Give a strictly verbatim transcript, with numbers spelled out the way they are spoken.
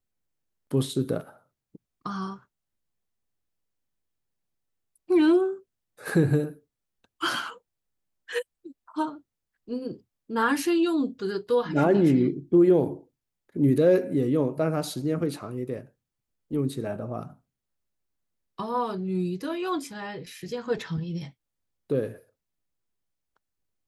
不是的。啊，嗯，好，嗯，男生用的多还是女生用？男女都用，女的也用，但它时间会长一点，用起来的话。哦，女的用起来时间会长一点。对。